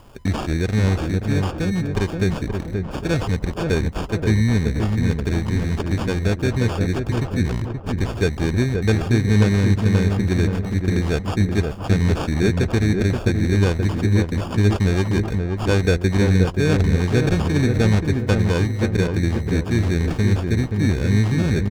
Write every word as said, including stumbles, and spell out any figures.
И северная Светлянская представитель. Страшно представить, такой ненависти на президенте, когда опять начали специфизм. Десятилетия дальше внимание начинается делать специализации, чем насилие, которые происходили в Африке две тысячи восьмого года. Когда тигрянская армия задрачивали грамоты, тогда их потрясали дети, женщины, старики, они знали,